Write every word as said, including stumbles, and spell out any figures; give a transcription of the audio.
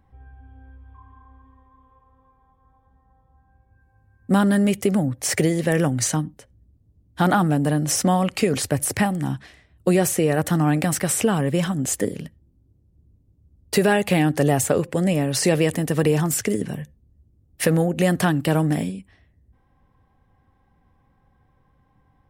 Mannen mitt emot skriver långsamt. Han använder en smal kulspetspenna och jag ser att han har en ganska slarvig handstil. Tyvärr kan jag inte läsa upp och ner så jag vet inte vad det är han skriver. Förmodligen tankar om mig.